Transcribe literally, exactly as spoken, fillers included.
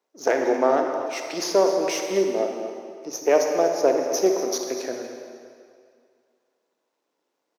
Sein Roman »Spießer und Spielmann« ließ erstmals seine Erzählkunst erkennen.